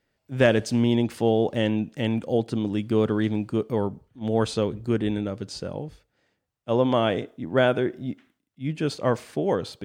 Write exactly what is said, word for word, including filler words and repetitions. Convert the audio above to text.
that it's meaningful and and ultimately good, or even good, or more so good in and of itself. Elamai, rather, you, you just are force